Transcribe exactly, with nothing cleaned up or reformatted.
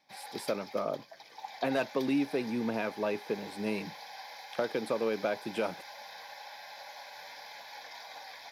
the Son of God, and that belief that you may have life in his name. Harkens all the way back to John